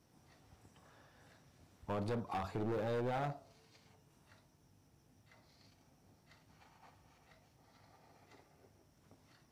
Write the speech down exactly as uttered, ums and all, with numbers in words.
और जब आखिर में आएगा